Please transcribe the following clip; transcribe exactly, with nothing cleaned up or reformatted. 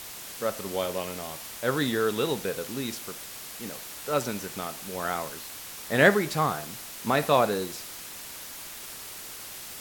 Breath of the Wild on and off. Every year, a little bit, at least, for, you know, dozens, if not more hours. And every time, my thought is,